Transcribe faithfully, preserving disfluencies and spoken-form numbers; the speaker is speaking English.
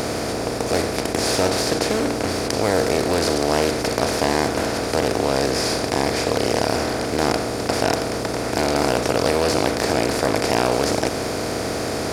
like substitute, where it was like a fat, but it was actually uh, not a fat. I don't know how to put it. Like, it wasn't like coming from a cow. It wasn't like